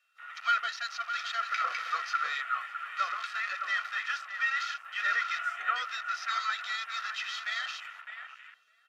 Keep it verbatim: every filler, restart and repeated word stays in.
Would you mind if I send somebody, Chef, or no? Not to me, no. No, don't say a damn thing. Just finish your tickets. You know the, the salmon I gave you that you smashed?